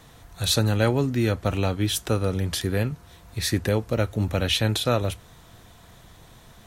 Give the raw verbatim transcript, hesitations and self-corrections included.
Assenyaleu el dia per la vista de l'incident i citeu per a compareixença a les